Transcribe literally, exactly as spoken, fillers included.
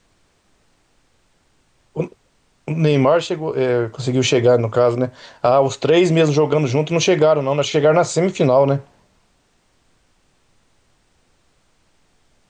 O o Neymar chegou, é, conseguiu chegar, no caso, né? Ah, os três mesmo jogando junto não chegaram, não. Nós chegaram na semifinal, né?